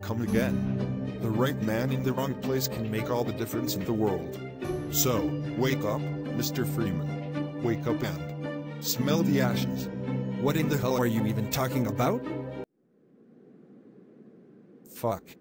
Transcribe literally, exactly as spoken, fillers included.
come again. The right man in the wrong place can make all the difference in the world. So, wake up, Mister Freeman. Wake up and smell the ashes. What in the hell are you even talking about? Fuck.